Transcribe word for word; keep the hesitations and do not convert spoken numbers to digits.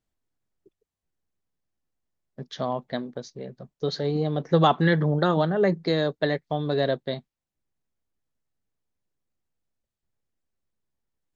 अच्छा, off campus लिया तब तो सही है। मतलब आपने ढूंढा होगा ना, लाइक प्लेटफॉर्म वगैरह पे।